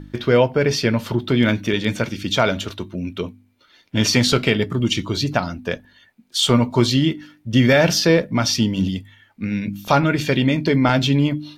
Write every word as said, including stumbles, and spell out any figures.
le tue opere siano frutto di un'intelligenza artificiale a un certo punto, nel senso che le produci così tante, sono così diverse ma simili, mh, fanno riferimento a immagini